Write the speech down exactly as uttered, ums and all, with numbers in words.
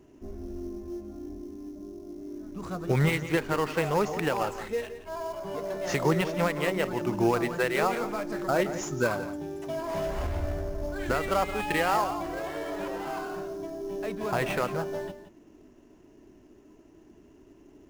У меня есть две хорошие новости для вас. С сегодняшнего дня я буду говорить за Реал. А иди сюда. Да здравствует Реал. А еще одна.